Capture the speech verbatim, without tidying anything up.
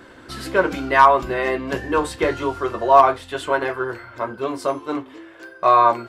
It's just gonna be now and then, no schedule for the vlogs, just whenever I'm doing something. Um,